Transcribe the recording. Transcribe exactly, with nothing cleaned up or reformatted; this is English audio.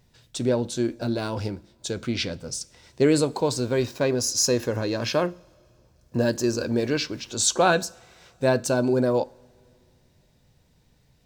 to be able to allow him to appreciate this. There is, of course, a very famous Sefer HaYashar, that is a Midrash which describes that um, when they were